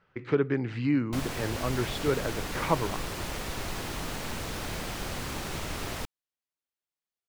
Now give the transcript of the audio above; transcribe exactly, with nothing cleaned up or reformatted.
it could have been viewed and understood as a cover-up.